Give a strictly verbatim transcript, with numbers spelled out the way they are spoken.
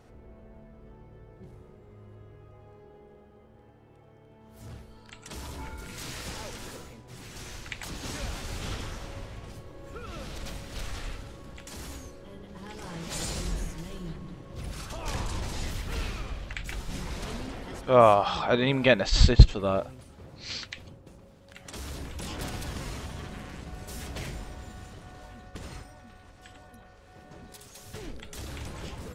Oh, I didn't even get an assist for that.